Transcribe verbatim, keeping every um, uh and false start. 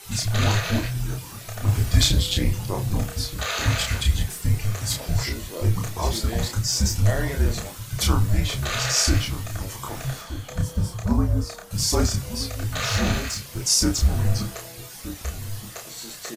It's important when conditions change without notice, and strategic thinking is crucial. With obstacles consistently, determination is essential to overcome. It's willingness, decisiveness, and resilience that sets Marines apart.